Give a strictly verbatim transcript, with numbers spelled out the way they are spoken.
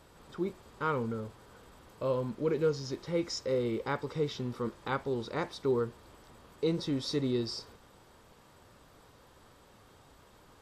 tweet, I don't know. Um, what it does is it takes a application from Apple's App Store into Cydia's